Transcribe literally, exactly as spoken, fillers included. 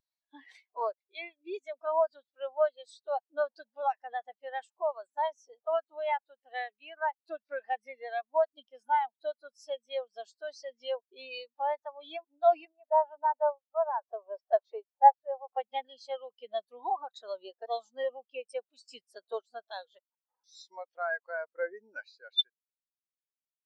Вот. И видим, кого тут привозят, что... Ну, тут была когда-то Пирожкова, знаете? Вот я тут робила, тут приходили работники, знаем, кто тут сидел, за что сидел. И поэтому им, многим не даже надо два раза выстачить. Раз вы его поднялись руки на другого человека, должны руки эти опуститься точно так же. Смотря какая провинность,